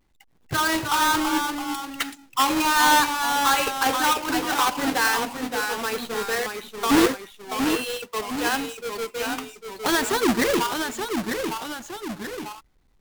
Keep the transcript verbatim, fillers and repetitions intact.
So um, I uh, I I thought would have up and down on my shoulder. Bubble jumps. Oh, that sounds great. Oh, that sounds great. Oh, that sounds great.